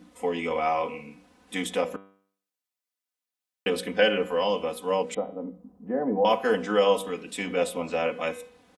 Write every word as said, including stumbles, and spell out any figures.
before you go out and do stuff. It was competitive for all of us. We're all trying. Jeremy Walker and Drew Ellis were the two best ones at it by